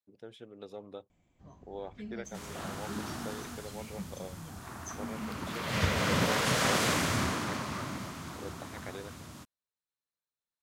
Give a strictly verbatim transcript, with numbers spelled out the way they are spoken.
بتمشي بالنظام ده، آه، وهاحكي لك عن موقف سيء كده مرّة آه، مرّة كنت شركة واتضحك علينا.